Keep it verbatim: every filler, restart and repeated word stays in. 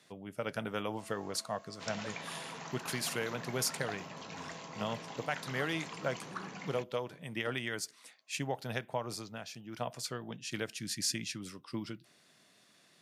So we've had a kind of a love affair with West Cork as a family. With Creastray, I went to West Kerry. You know, but back to Mary, like without doubt, in the early years, she worked in headquarters as National Youth Officer. When she left U C C, she was recruited